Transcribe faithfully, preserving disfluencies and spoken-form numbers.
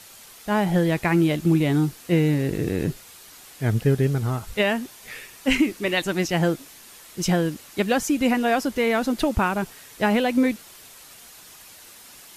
der havde jeg gang i alt muligt andet. Øh... Jamen, det er jo det, man har. Ja, men altså, hvis jeg havde... Hvis jeg, havde, jeg vil også sige, det handler jo også, det er også om to parter. Jeg har heller ikke mødt